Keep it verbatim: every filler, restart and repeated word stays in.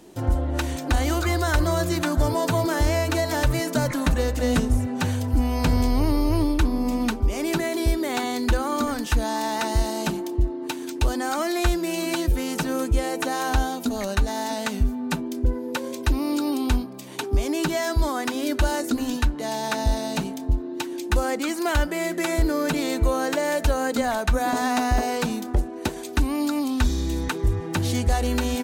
Now you be my nose if you come up for my head, girl, I feel start to break grace. Mm-hmm. Many, many men don't try, but now only me fit to get out for life. Mm-hmm. Many get money pass me die, but this my baby, no they collect all their bribe. Mm-hmm. She carry me